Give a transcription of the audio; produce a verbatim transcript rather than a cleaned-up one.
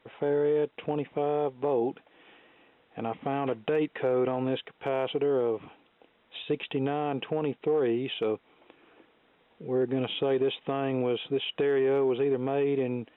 farad twenty-five volt, and I found a date code on this capacitor of sixty-nine twenty-three, so we're going to say this thing was, this stereo was either made in